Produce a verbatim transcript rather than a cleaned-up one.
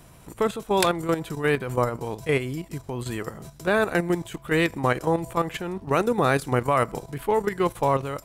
First of all, I'm going to create a variable a equals zero. Then I'm going to create my own function, randomize my variable. Before we go further,